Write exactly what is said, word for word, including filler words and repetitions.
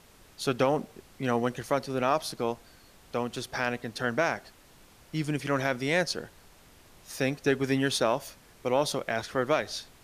So don't, you know, when confronted with an obstacle, don't just panic and turn back. Even if you don't have the answer, think, dig within yourself, but also ask for advice.